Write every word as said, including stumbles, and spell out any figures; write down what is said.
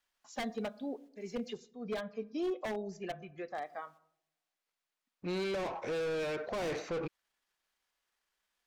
Senti, ma tu per esempio studi anche lì o usi la biblioteca? No, eh, qua è formato